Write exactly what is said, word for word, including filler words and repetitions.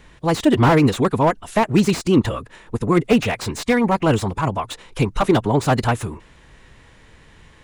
While I stood admiring this work of art, a fat, wheezy steam tug with the word Ajax in staring black letters on the paddle box came puffing up alongside the Typhoon.